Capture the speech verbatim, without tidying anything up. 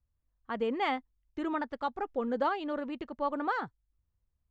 அது என்ன, திருமணத்துக்கு அப்புறம் பொண்ணுதான் இன்னொரு வீட்டுக்கு போகணுமா?